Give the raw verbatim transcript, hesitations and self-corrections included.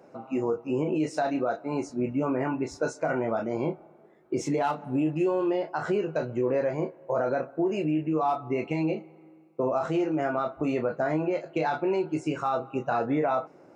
की होती हैं, ये सारी बातें इस वीडियो में हम डिस्कस करने वाले हैं। इसलिए आप वीडियो में आखिर तक जुड़े रहें, और अगर पूरी वीडियो आप देखेंगे तो आखिर में हम आपको ये बताएंगे कि अपने किसी ख्वाब की ताबीर आप